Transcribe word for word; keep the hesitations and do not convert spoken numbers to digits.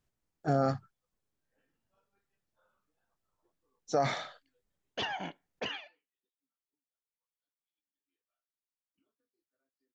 اه صح.